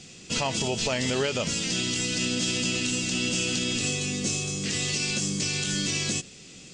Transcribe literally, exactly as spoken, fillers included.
comfortable playing the rhythm.